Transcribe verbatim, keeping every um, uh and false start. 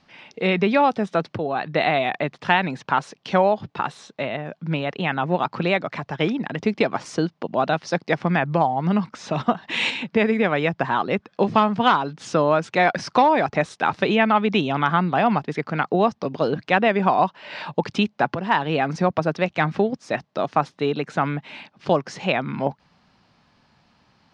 Det jag har testat på, det är ett träningspass, kårpass med en av våra kollegor, Katarina. Det tyckte jag var superbra. Där försökte jag få med barnen också. Det tyckte jag var jättehärligt. Och framförallt så ska jag, ska jag testa. För en av idéerna handlar ju om att vi ska kunna återbruka det vi har. Och titta på det här igen. Så jag hoppas att veckan fortsätter fast i liksom folks hem och